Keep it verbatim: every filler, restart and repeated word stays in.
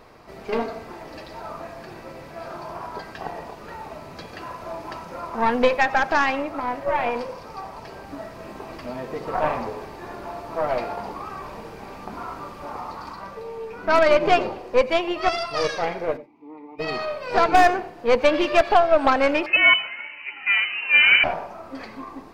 One day I start tying this man crying. No, I take your time. Cry. So you think you think he can no fine good. So you think he can pull the money in his